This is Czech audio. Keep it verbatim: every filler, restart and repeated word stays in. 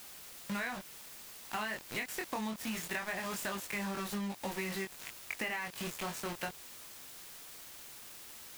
No jo, ale jak si pomocí zdravého selského rozumu ověřit, která čísla jsou ta